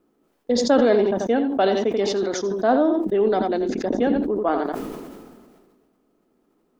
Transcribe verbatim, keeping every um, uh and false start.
Esta organización parece que es el resultado de una planificación urbana.